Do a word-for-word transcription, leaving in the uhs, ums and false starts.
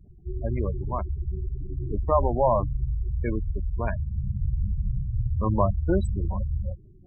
I knew it was. The trouble was, it was just blank. But my sister was.